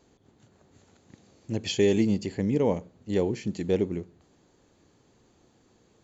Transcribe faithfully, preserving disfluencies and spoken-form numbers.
напиши алине тихомирова я очень тебя люблю